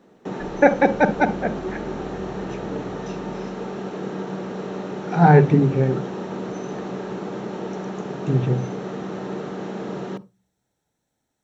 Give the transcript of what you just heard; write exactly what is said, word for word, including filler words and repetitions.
हाँ ठीक है। ठीक है।